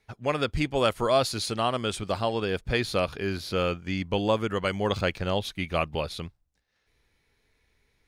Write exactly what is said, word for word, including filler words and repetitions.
one of the people that for us is synonymous with the holiday of Pesach is uh, the beloved Rabbi Mordechai Kanelsky, God bless him.